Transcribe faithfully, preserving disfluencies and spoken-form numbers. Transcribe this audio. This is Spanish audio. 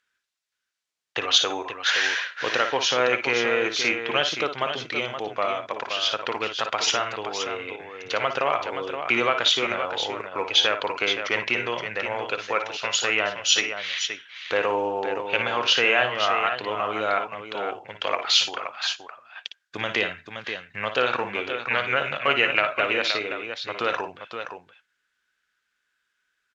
Te lo aseguro, te lo aseguro. Otra cosa es que si tú necesitas tomarte un tiempo para pa procesar todo lo que está pasando, eh, llama al trabajo, llama al trabajo, pide vacaciones, vacaciones o lo que sea, porque yo entiendo de nuevo que es fuerte, son seis años, sí, pero es mejor seis años a toda una vida con toda la basura, la basura. ¿Tú me entiendes? ¿Tú me entiendes? No te derrumbes. No, no, no, oye, la, la vida sigue, no te derrumbes, no te derrumbes.